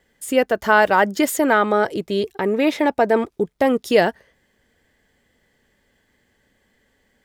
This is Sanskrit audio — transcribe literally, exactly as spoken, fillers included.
स्य तथा राज्यस्य नाम इति अन्वेषणपदम् उट्टङ्क्य